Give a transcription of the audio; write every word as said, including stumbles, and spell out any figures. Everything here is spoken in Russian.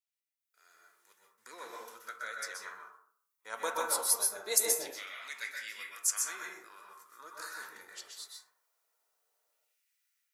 Была вот такая тема. И об этом, собственно, эта песня. Мы такие вот пацаны. Ну, это хрень, конечно.